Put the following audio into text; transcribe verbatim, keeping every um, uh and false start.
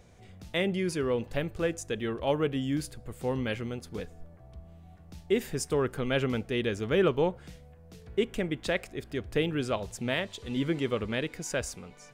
and use your own templates that you're already used to perform measurements with. If historical measurement data is available, it can be checked if the obtained results match and even give automatic assessments.